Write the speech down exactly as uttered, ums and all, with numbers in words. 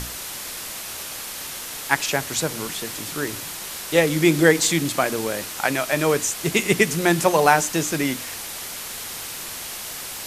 Acts chapter seven, verse fifty-three. Yeah, you being great students, by the way. I know, I know it's it's mental elasticity